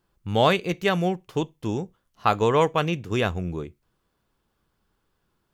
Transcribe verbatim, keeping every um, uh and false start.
মই এতিয়া মোৰ ঠোঁটটো সাগৰৰ পানীত ধুই আহোঁঙগৈ